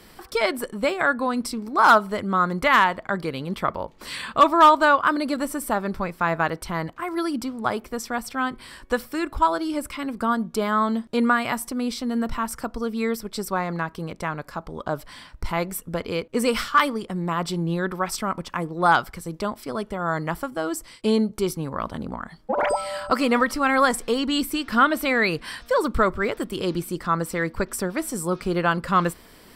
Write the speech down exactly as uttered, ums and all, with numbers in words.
Kids, they are going to love that mom and dad are getting in trouble. Overall, though, I'm going to give this a seven point five out of ten. I really do like this restaurant. The food quality has kind of gone down in my estimation in the past couple of years, which is why I'm knocking it down a couple of pegs, but it is a highly Imagineered restaurant, which I love because I don't feel like there are enough of those in Disney World anymore. Okay, number two on our list, A B C Commissary. Feels appropriate that the A B C Commissary quick service is located on Commissary